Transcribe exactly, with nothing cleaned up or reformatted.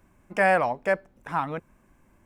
แกเหรอแกหาเงิน